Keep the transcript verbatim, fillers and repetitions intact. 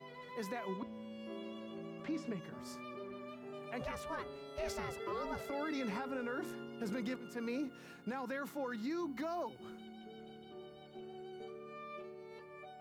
is that we peacemakers. And guess what? He says, all authority in heaven and earth has been given to me. Now, therefore, you go